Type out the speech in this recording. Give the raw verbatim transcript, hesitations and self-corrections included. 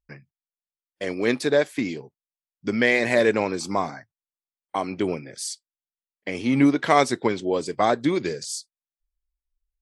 and went to that field, the man had it on his mind. I'm doing this. And he knew the consequence was, if I do this,